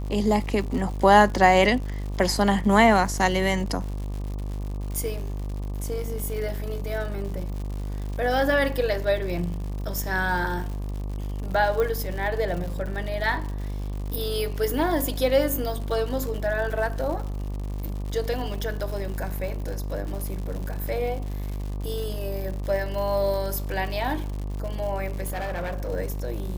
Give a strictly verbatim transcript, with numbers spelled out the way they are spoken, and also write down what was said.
es la que nos pueda traer personas nuevas al evento. Sí, sí, sí, sí, definitivamente. Pero vas a ver que les va a ir bien. O sea, va a evolucionar de la mejor manera. Y pues nada, si quieres nos podemos juntar al rato. Yo tengo mucho antojo de un café, entonces podemos ir por un café y podemos planear cómo empezar a grabar todo esto y